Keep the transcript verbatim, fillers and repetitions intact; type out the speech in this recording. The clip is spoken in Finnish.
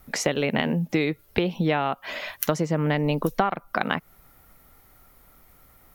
merkityksellinen tyyppi ja tosi semmoinen niin kuin tarkkana